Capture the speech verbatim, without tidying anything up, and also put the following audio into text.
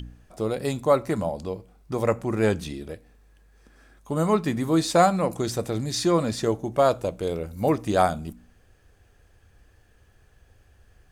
e in qualche modo dovrà pur reagire. Come molti di voi sanno, questa trasmissione si è occupata per molti anni